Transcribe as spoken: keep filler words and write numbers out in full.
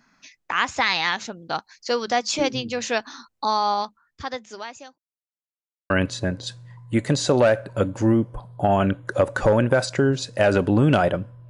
打伞呀什么的，所以我在确定就是呃它的紫外线。For instance, you can select a group on of co-investors as a balloon item.